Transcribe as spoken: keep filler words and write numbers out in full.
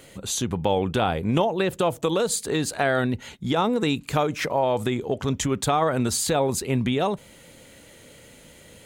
Super Bowl day. Not left off the list is Aaron Young, the coach of the Auckland Tuatara and the Sal's N B L.